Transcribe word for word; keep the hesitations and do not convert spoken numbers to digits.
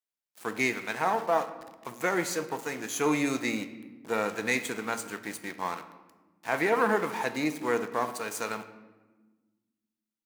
forgave him. And how about a very simple thing to show you the, the, the nature of the messenger, peace be upon him. Have you ever heard of hadith where the Prophet ﷺ